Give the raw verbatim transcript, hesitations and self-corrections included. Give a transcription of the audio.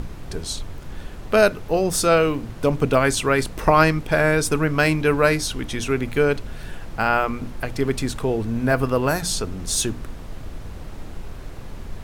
But also Dumper Dice Race, Prime Pairs, the Remainder Race, which is really good. Um, activities called Nevertheless and Super